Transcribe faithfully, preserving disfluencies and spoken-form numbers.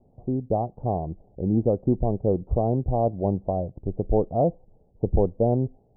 dot com and use our coupon code crime pod fifteen to support us, support them,